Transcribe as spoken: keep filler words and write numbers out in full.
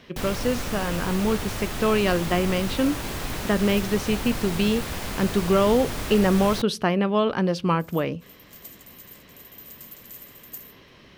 The process and a multi-sectorial dimension that makes the city to be and to grow in a more sustainable and a smart way.